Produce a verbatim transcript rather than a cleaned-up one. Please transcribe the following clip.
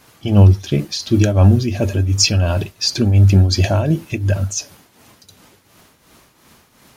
Inoltre studiava musica tradizionale, strumenti musicali e danza.